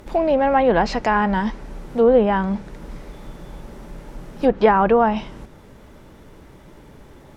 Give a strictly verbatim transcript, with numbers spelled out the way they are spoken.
พรุ่งนี้มันมาอยู่ราชการนะรู้หรือยังหยุดยาวด้วย